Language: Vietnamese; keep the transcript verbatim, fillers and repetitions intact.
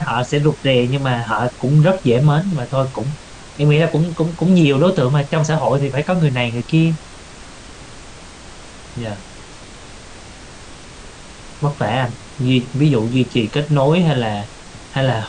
họ sẽ rụt rè nhưng mà họ cũng rất dễ mến, mà thôi cũng em nghĩ là cũng cũng cũng nhiều đối tượng mà trong xã hội thì phải có người này người kia. Dạ. Vất vả anh, duy ví dụ duy trì kết nối hay là hay là